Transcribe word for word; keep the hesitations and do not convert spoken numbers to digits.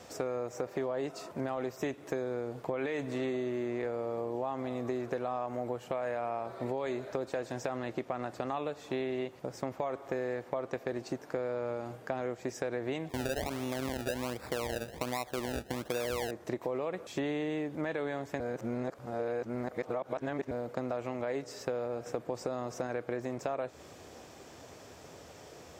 să, să fiu aici. Mi-au lipsit colegii, oamenii de aici, de la Mogoșoaia, voi, tot ceea ce înseamnă echipa națională și sunt foarte, foarte fericit că, că am reușit să revin. Doream mult de mult să, să mă aflu între tricolori și mereu eu îmi când ajung aici să, să pot să, să-mi reprezint țara.